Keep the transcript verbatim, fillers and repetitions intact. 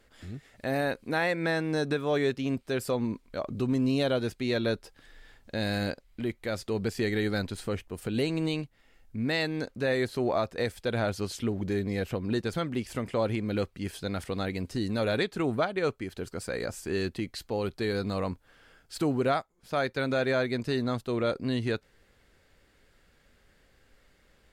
Mm. Eh, nej, men det var ju ett Inter som ja, dominerade spelet, eh, lyckas då besegra Juventus först på förlängning. Men det är ju så att efter det här så slog det ner som lite som en blixt från klar himmel uppgifterna från Argentina. Och det här är trovärdiga uppgifter ska sägas. Tycksport är ju en av de stora sajterna där i Argentina, stora nyheter.